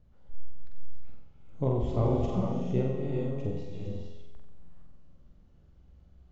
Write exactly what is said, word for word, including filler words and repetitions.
русалочка первая часть